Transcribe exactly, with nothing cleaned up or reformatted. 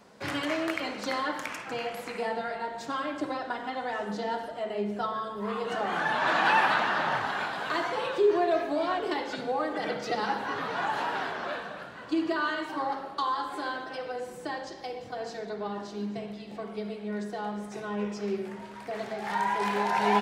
Kenny and Jeff dance together, and I'm trying to wrap my head around Jeff and a thong leotard. I think you would have won had you worn that, Jeff. You guys were awesome. It was such a pleasure to watch you. Thank you for giving yourselves tonight to benefit us and your